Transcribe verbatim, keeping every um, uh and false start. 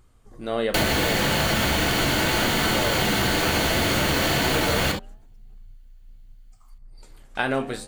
No, y aparte... Ah, no, pues